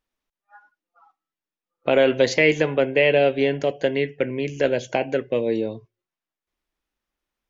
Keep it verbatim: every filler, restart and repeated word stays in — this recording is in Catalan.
Però els vaixells amb bandera havien d'obtenir permís de l'estat del pavelló.